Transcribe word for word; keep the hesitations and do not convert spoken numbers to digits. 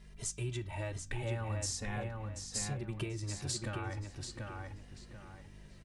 His aged head, pale and sad, seemed to be gazing at the sky.